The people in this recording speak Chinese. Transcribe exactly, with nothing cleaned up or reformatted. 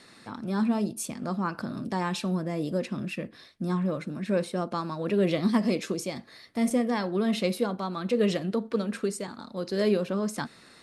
啊，你要说以前的话，可能大家生活在一个城市，你要是有什么事儿需要帮忙，我这个人还可以出现。但现在无论谁需要帮忙，这个人都不能出现了。我觉得有时候想